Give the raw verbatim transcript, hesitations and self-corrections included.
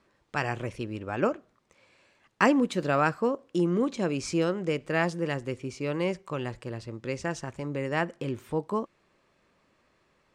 para recibir valor. Hay mucho trabajo y mucha visión detrás de las decisiones con las que las empresas hacen verdad el foco